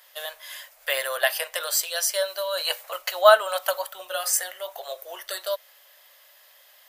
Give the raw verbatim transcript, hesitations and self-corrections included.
pero la gente lo sigue haciendo y es porque igual uno está acostumbrado a hacerlo como culto y todo.